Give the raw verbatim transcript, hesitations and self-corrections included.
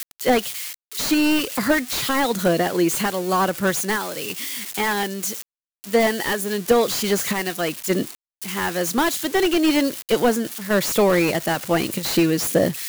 like, she, her childhood at least had a lot of personality. And then as an adult, she just kind of like didn't have as much. But then again, you didn't, it wasn't her story at that point because she was the